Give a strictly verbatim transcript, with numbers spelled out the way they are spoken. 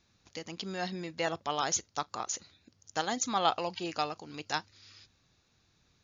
tietenkin myöhemmin vielä palaisit takaisin. Tällä samalla logiikalla kuin mitä